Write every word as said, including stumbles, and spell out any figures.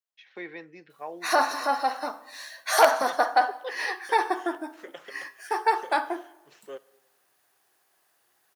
Foi vendido Raul.